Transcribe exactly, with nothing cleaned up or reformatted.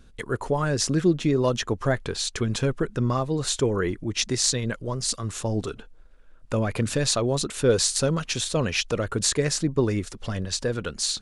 It requires little geological practice to interpret the marvellous story which this scene at once unfolded, though I confess I was at first so much astonished that I could scarcely believe the plainest evidence.